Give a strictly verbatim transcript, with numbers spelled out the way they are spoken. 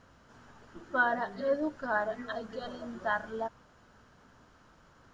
Para educar hay que alentar la